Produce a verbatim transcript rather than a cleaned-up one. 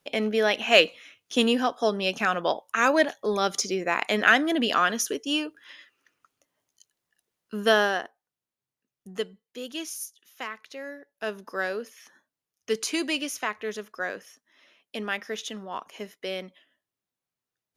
and be like, hey, can you help hold me accountable? I would love to do that. And I'm going to be honest with you. The, the biggest factor of growth, the two biggest factors of growth in my Christian walk have been